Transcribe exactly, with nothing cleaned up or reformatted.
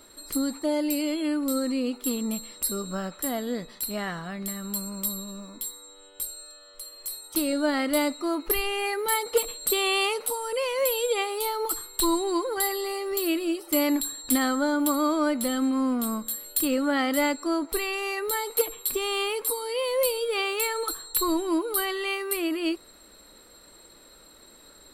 సుతలిరువురికిని శుభ కళ్యాణము. చివరకు ప్రేమకి చేకూరి విజయము పువ్వలి విరిసెను నవమోదము. చివరకు ప్రేమకి చేకూరి విజయము పువ్వలి విరి